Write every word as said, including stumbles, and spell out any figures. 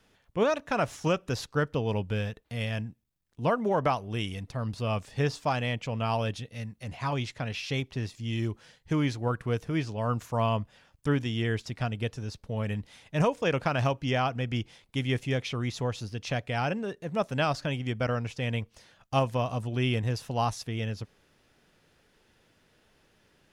But we got to kind of flip the script a little bit and learn more about Lee in terms of his financial knowledge and, and how he's kind of shaped his view, who he's worked with, who he's learned from through the years to kind of get to this point. And and hopefully it'll kind of help you out, maybe give you a few extra resources to check out. And if nothing else, kind of give you a better understanding of uh, of Lee and his philosophy and his